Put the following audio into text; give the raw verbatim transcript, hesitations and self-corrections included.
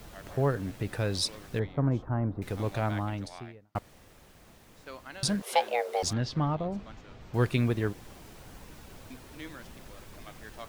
important because there's so many times you could look online, see it doesn't fit your business model, working with your numerous people that have come up here talking